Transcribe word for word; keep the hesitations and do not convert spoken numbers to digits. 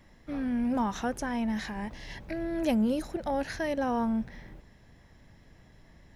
อืม หมอเข้าใจนะคะ อืม อย่างงี้คุณโอ๊ตเคยลอง